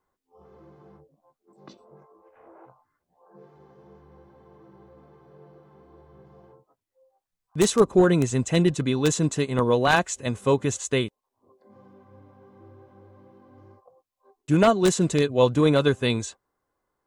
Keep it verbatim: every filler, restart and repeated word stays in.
This recording is intended to be listened to in a relaxed and focused state. Do not listen to it while doing other things.